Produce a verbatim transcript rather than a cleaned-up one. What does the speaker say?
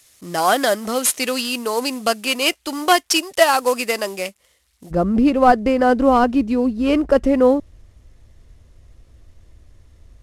ನಾನ್ ಅನ್ಭವಿಸ್ತಿರೋ ಈ ನೋವಿನ ಬಗ್ಗೆನೇ ತುಂಬಾ ಚಿಂತೆ ಆಗೋಗಿದೆ ನಂಗೆ. ಗಂಭೀರವಾದ್ದೇನಾದ್ರೂ ಆಗಿದ್ಯೋ ಏನ್ ಕಥೆನೋ?